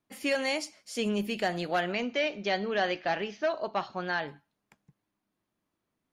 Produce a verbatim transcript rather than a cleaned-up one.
Varias acepciones significan igualmente llanura de carrizo o pajonal.